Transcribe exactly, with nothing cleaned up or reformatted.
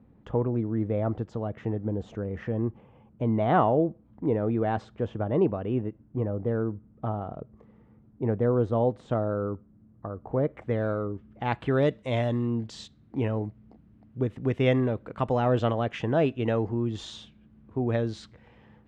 totally revamped its election administration. And now, you know, you ask just about anybody that, you know, their, uh, you know, their results are are quick, they're accurate, and, you know, with within a, a couple hours on election night, you know who's who has